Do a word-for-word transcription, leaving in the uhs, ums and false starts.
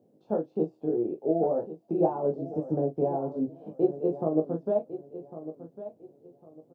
church history or theology, systematic theology. It's, it's from the perspective. It's from the perspective. It's from the perspective.